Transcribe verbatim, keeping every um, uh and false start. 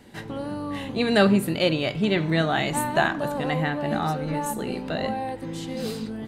Blue. Even though he's an idiot, he didn't realize that was going to happen, obviously, but